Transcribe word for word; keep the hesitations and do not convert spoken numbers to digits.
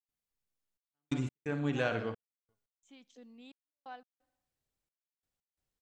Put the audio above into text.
Muy difícil, muy largo. Sí, chunito, algo